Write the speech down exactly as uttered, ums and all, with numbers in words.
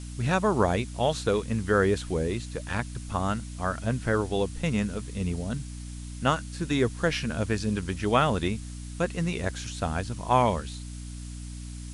We have a right also in various ways to act upon our unfavorable opinion of anyone, not to the oppression of his individuality, but in the exercise of ours.